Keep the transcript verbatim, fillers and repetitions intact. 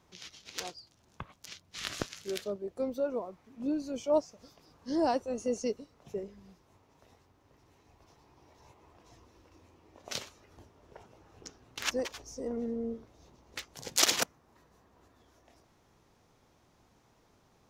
Je vais frapper comme ça, j'aurai plus de chance. Ah, ça, c'est, c'est, c'est... C'est... c'est...